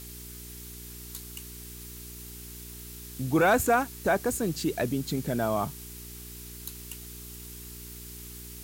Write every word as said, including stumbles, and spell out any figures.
Gurasa ta kasance abincin Kanawa.